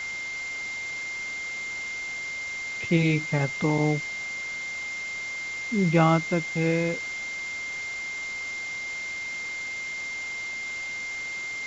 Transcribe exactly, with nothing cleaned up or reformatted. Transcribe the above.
ठीक है, तो जहाँ तक है